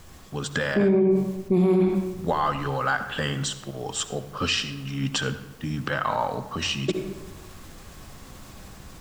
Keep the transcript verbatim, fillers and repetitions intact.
was there mm-hmm. while you're like playing sports or pushing you to do better or pushing you to...